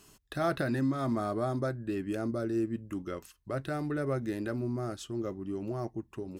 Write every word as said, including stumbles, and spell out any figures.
Taata ne maama abambadde ebyambalo ebiddugavu batambula bagenda mu maaso nga buli omu akutte omukono